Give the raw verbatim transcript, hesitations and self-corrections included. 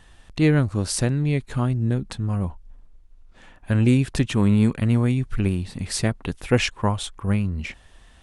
Dear uncle, send me a kind note tomorrow, and leave to join you anywhere you please, except at Thrushcross Grange.